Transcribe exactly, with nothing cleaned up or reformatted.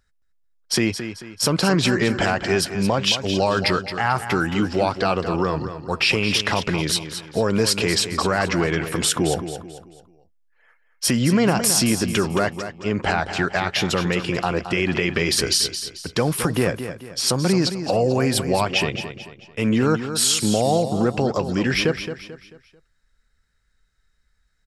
See, sometimes your impact is much larger after you've walked out of the room or changed companies, or in this case, graduated from school. See, you may not see the direct impact your actions are making on a day-to-day basis, but don't forget, somebody is always watching, and your small ripple of leadership